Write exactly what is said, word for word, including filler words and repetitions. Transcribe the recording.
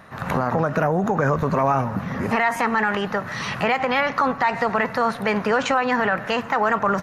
Claro. Con el trabuco, que es otro trabajo. Gracias, Manolito. Era tener el contacto por estos veintiocho años de la orquesta, bueno, por los